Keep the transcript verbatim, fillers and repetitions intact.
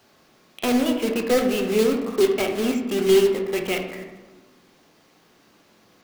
Any difficult review could at least delay the project.